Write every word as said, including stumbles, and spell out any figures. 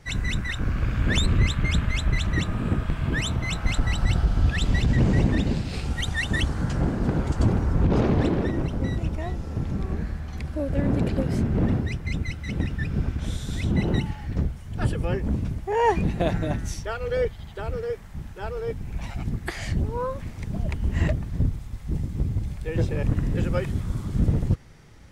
Oh, they're really close. That's a vote. Ah. That'll do, that'll do, that'll do. There's, uh, there's a vote.